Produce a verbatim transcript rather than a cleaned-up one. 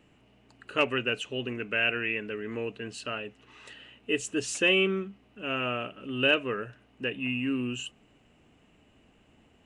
cover that's holding the battery and the remote inside. It's the same uh, lever that you use